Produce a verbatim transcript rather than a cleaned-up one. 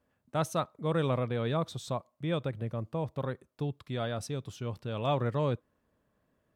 Tässä Gorilla Radio jaksossa biotekniikan tohtori, tutkija ja sijoitusjohtaja Lauri Roith